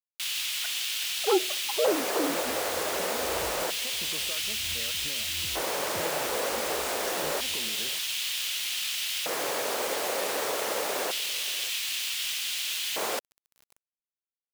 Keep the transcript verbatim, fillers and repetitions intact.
Technical Sergeant, Air Command. Echo leaders.